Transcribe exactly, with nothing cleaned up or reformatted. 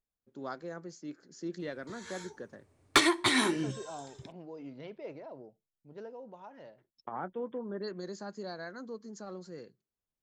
तू आके यहाँ पे सीख सीख लिया करना, क्या दिक्कत है? वो यहीं पे है क्या? वो मुझे लगा वो बाहर है। हाँ तो तो मेरे मेरे साथ ही रह रहा है ना दो तीन सालों से।